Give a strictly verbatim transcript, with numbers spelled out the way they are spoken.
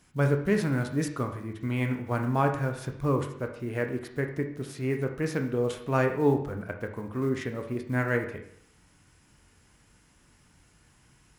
But the prisoner's discomfited mien, one might have supposed that he had expected to see the prison doors fly open at the conclusion of his narrative.